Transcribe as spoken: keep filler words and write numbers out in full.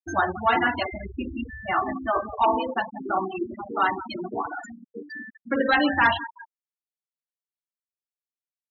one, why not get them two feet scale and fill all the assessments they'll need to run in the water. For the running fashion